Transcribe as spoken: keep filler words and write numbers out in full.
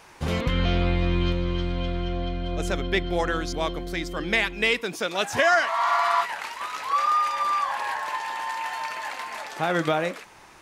Let's have a big Borders welcome, please, for Matt Nathanson. Let's hear it. Hi, everybody.